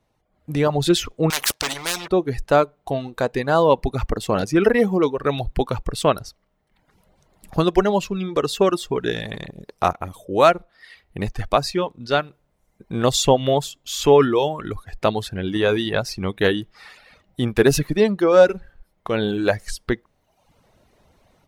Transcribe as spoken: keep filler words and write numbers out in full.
digamos, es un experimento que está concatenado a pocas personas y el riesgo lo corremos pocas personas. Cuando ponemos un inversor sobre a, a jugar en este espacio, ya no somos solo los que estamos en el día a día, sino que hay intereses que tienen que ver con la expectativa